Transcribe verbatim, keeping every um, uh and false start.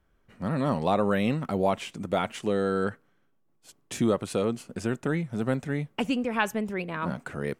I don't know. A lot of rain. I watched The Bachelor two episodes. Is there three? Has there been three? I think there has been three now. Oh, great.